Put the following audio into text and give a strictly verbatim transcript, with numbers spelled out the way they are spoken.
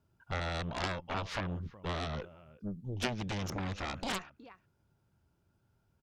Um, all, all from uh, Do the Dance Marathon. Yeah. Yeah.